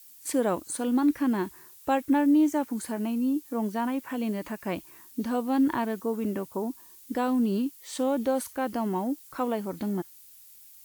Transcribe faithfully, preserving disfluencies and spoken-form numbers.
सोराव सलमान खानआ पार्टनारनि जाफुंसारनायनि रंजानाय फालिनो थाखाय धवन आरो गबिन्दखौ गावनि श' दस का दमआव खावलायहरदोंमोन।